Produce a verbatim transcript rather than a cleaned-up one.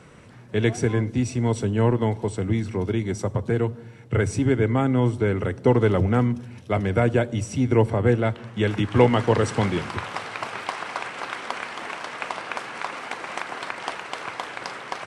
El excelentísimo señor don José Luis Rodríguez Zapatero recibe de manos del rector de la UNAM la medalla Isidro Fabela y el diploma correspondiente.